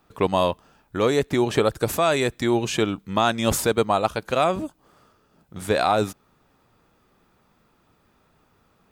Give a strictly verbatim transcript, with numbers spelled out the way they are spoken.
כלומר, לא יהיה תיאור של התקפה, יהיה תיאור של מה אני עושה במהלך הקרב, ואז